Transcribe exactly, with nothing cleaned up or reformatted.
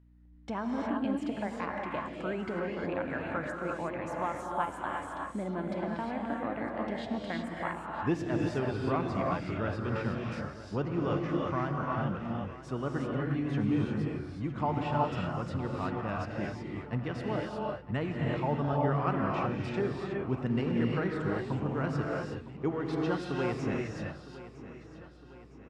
Download the Instacart app to get free delivery on your first three orders while supplies last. Minimum ten dollars per order. Additional terms apply. This episode is brought to you by Progressive Insurance. Whether you love true crime or comedy, celebrity interviews or news, you call the shots on what's in your podcast queue. And guess what? Now you can call them on your auto insurance too, with the Name Your Price tool from Progressive. It works just the way it says.